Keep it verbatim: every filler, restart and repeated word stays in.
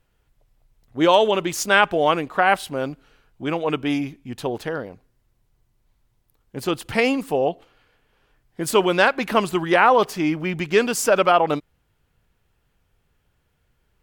We all want to be Snap-on and Craftsman. We don't want to be utilitarian. And so it's painful. And so when that becomes the reality, we begin to set about on a